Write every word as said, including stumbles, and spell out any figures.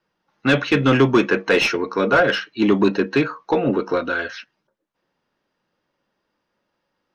Необхідно любити те, що викладаєш, і любити тих, кому викладаєш.